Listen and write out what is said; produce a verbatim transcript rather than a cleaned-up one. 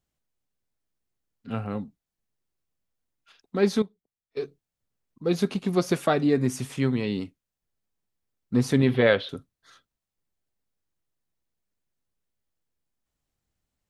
Aham. Mas o, eh, mas o que que você faria nesse filme aí? Nesse universo?